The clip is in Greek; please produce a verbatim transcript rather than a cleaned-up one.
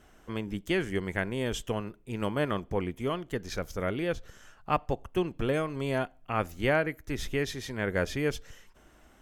αμυντικές βιομηχανίες των Ηνωμένων Πολιτειών και της Αυστραλίας αποκτούν πλέον μια αδιάρρηκτη σχέση συνεργασίας